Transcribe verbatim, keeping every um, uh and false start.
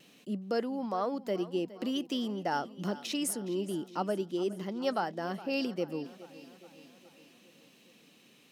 ಇಬ್ಬರೂ ಮಾವುತರಿಗೆ ಪ್ರೀತಿಯಿಂದ ಬಕ್ಷೀಸು ನೀಡಿ ಅವರಿಗೆ ಧನ್ಯವಾದ ಹೇಳಿದೆವು.